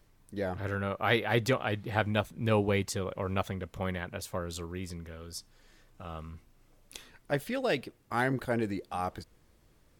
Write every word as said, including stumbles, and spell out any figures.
Yeah. I don't know. I, I don't. I have no, no way to or nothing to point at as far as a reason goes. Um, I feel like I'm kind of the opposite.